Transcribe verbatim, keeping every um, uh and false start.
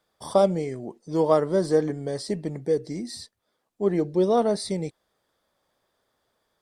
Uxxam-iw d uɣerbaz alemmas i Ben Badis ur yewwiḍ ara sin ikemlen.